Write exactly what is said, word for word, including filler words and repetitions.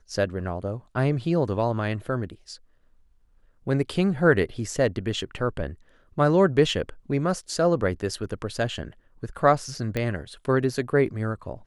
said Rinaldo. "I am healed of all my infirmities." When the king heard it, he said to Bishop Turpin, "My lord bishop, we must celebrate this with a procession, with crosses and banners, for it is a great miracle."